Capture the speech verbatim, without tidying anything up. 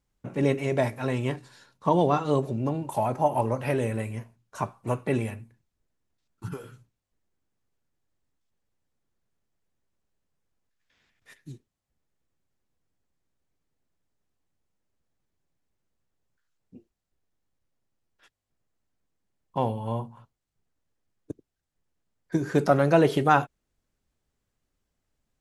ไปเรียน เอ แบค อะไรเงี้ยเขาบอกว่าเออผมต้องขอให้พ่อออกรถให้เลยอะไรเงี้ยขับรถไปเรียนอ๋อคือคือตอนนั้นก็เลยคิดว่า